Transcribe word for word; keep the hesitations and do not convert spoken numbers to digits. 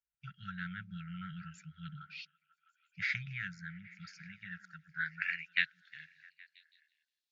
یه عالمه بالون آرزوها داشت که خیلی از زمین فاصله گرفته بودن و حرکت می‌کردن.